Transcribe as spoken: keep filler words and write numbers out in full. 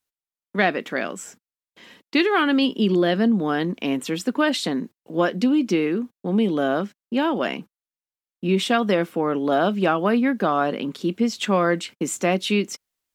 Rabbit trails. Deuteronomy eleven one answers the question, what do we do when we love Yahweh? You shall therefore love Yahweh your God and keep his charge, his statutes,